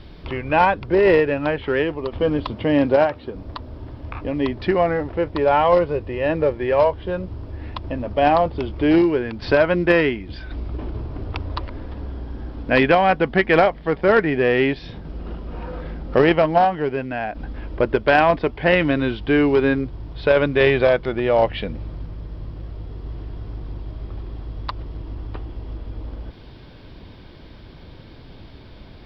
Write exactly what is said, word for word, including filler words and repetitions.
Do not bid unless you're able to finish the transaction. You'll need two hundred fifty dollars at the end of the auction, and the balance is due within seven days. Now you don't have to pick it up for thirty days or even longer than that, but the balance of payment is due within seven days after the auction.